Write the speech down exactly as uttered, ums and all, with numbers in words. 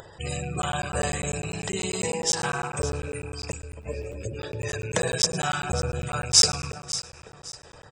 in my lady's house, and there's none but some